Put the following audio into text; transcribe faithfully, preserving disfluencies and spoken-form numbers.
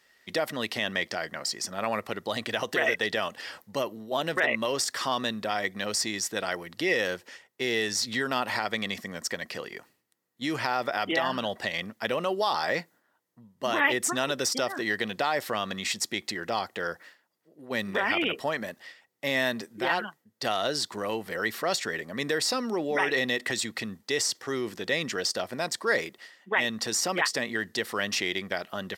You definitely can make diagnoses, and I don't want to put a blanket out there right. that they don't. But one of right. the most common diagnoses that I would give is you're not having anything that's going to kill you. You have abdominal yeah. pain. I don't know why, but right. it's none of the stuff yeah. that you're going to die from, and you should speak to your doctor when right. they have an appointment. And that yeah. does grow very frustrating. I mean, there's some reward right. in it because you can disprove the dangerous stuff, and that's great. Right. And to some yeah. extent, you're differentiating that undifferentiated